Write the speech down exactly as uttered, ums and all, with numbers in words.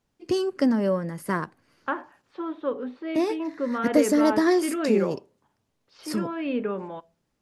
ピンクのようなさ、あ、そうそう、薄いね、ピンクもあれ私あれば、大好白い色。き。そう。白い色も。